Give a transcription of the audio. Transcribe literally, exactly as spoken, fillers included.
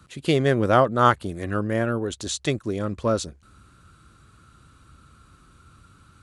She came in without knocking, and her manner was distinctly unpleasant.